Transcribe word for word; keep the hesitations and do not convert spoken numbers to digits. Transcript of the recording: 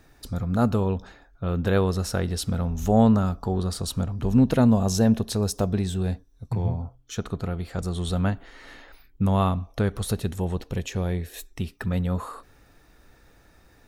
smerom nadol, drevo zasa ide smerom von a kov zasa smerom dovnútra, no a zem to celé stabilizuje, ako mm-hmm. všetko teda vychádza zo zeme. No a to je v podstate dôvod, prečo aj v tých kmeňoch